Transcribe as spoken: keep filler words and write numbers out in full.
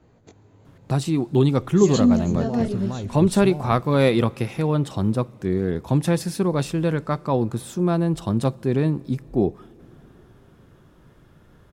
다시 논의가 글로 돌아가는 것 같아요. 검찰이 과거에 이렇게 해온 전적들, 검찰 스스로가 신뢰를 깎아온 그 수많은 전적들은 있고